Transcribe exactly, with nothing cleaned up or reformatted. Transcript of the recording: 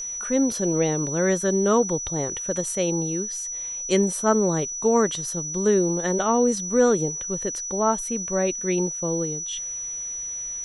Crimson rambler is a noble plant for the same use, in sunlight gorgeous of bloom and always brilliant with its glossy bright green foliage.